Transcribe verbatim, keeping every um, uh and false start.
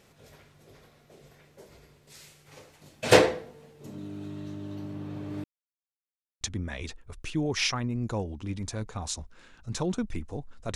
To be made of pure shining gold leading to her castle, and told her people that